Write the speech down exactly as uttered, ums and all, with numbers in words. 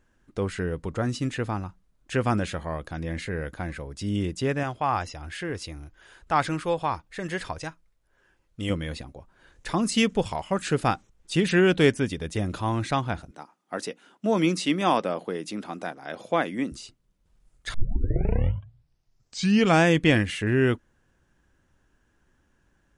都是不专心吃饭了。吃饭的时候看电视、看手机、接电话、想事情、大声说话，甚至吵架。你有没有想过，长期不好好吃饭，其实对自己的健康伤害很大，而且莫名其妙的会经常带来坏运气。饥来便食。